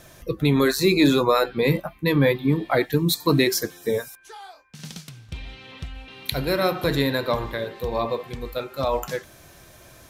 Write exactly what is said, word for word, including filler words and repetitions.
अपनी मर्जी की जुबान में अपने मेन्यू आइटम्स को देख सकते हैं। अगर आपका जेन अकाउंट है तो आप अपनी मुतल्लिका आउटलेट